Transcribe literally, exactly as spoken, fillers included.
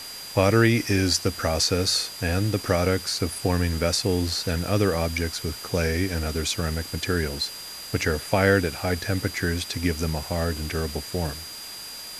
Pottery is the process and the products of forming vessels and other objects with clay and other ceramic materials, which are fired at high temperatures to give them a hard and durable form.